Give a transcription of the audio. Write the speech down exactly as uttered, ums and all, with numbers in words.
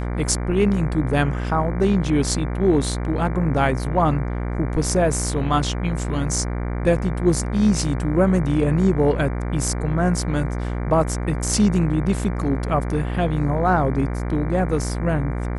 explaining to them how dangerous it was to aggrandize one who possessed so much influence, that it was easy to remedy an evil at its commencement, but exceedingly difficult after having allowed it to gather strength.